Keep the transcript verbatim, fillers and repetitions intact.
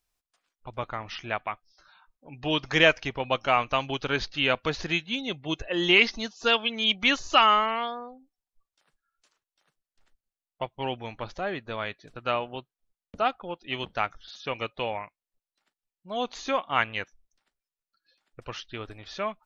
по бокам шляпа. Будут грядки по бокам, там будут расти, а посередине будет лестница в небеса. Попробуем поставить, давайте. Тогда вот так вот и вот так. Все готово. Ну вот все. А, нет. Я пошутил, это не все.